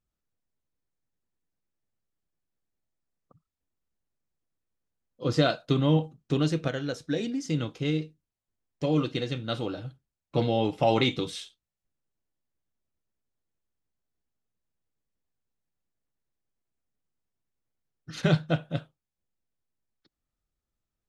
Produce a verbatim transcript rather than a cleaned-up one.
O sea, tú no, tú no separas las playlists, sino que todo lo tienes en una sola, como favoritos.